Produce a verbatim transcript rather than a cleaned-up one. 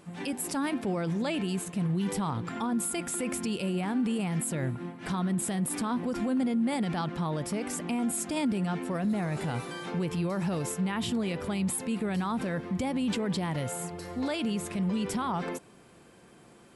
It's time for Ladies Can We Talk on six sixty A M The Answer. Common sense talk with women and men about politics and standing up for America. With your host, nationally acclaimed speaker and author, Debbie Georgatos. Ladies Can We Talk